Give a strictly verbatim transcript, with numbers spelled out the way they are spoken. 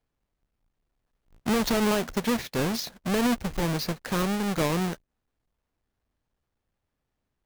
Not unlike the Drifters, many performers have come and gone